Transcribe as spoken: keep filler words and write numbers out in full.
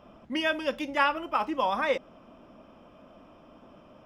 เมียมึงกินยาบ้างหรือเปล่าที่หมอให้